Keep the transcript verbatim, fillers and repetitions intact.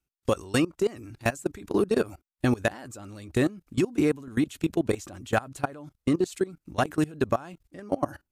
But LinkedIn has the people who do. And with ads on LinkedIn, you'll be able to reach people based on job title, industry, likelihood to buy, and more.